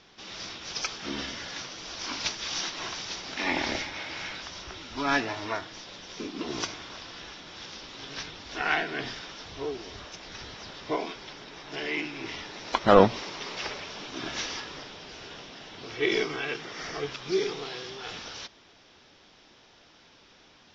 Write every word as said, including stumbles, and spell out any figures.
Qua dạng mà ai này không không đây hello here man here man